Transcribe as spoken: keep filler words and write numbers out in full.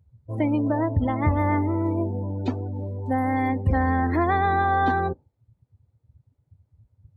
Nothing but light that comes.